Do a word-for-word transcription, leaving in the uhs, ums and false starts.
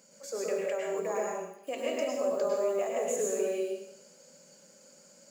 Rồi đập trong vũ đài, hiện vết thương của tôi đã được xử lý.